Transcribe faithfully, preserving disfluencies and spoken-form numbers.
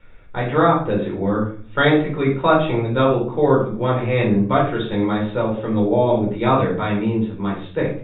I dropped, as it were, frantically clutching the double cord with one hand and buttressing myself from the wall with the other by means of my stick.